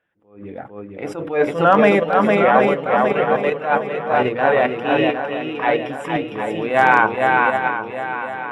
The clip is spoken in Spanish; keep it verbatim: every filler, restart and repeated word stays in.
Llegar. Eso puede ser una meta, meta, meta, meta, meta, meta, llegar de aquí a X, voy a